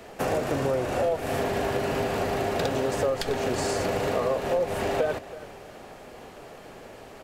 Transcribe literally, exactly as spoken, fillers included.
Auto brake off, engine start switches are off, back